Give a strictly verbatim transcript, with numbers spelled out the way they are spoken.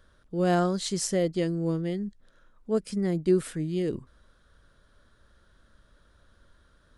"Well," she said, "young woman, what can I do for you?"